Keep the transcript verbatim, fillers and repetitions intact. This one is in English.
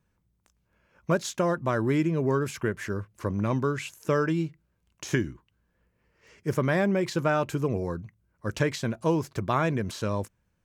Let's start by reading a word of Scripture from Numbers thirty-two. If a man makes a vow to the Lord, or takes an oath to bind himself,